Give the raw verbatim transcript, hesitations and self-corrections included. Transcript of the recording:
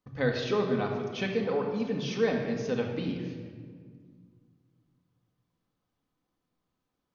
Prepare stroganoff with chicken or even shrimp instead of beef.